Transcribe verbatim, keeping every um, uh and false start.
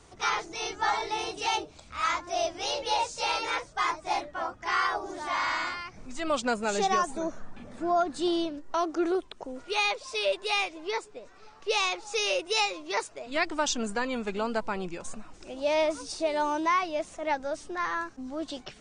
Każdy wolny dzień, a ty wybierz się na spacer po kałużach. Gdzie można znaleźć wiosnę? W Łodzi, ogródku. Pierwszy dzień wiosny, pierwszy dzień wiosny. Jak waszym zdaniem wygląda pani wiosna? Jest zielona, jest radosna, budzi